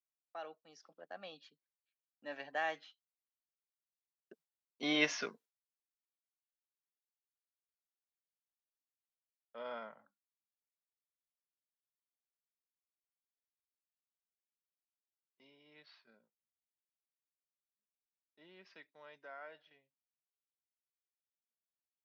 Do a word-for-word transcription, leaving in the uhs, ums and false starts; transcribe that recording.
parou com isso completamente, não é verdade? Isso. Hã. Isso. Isso, e com a idade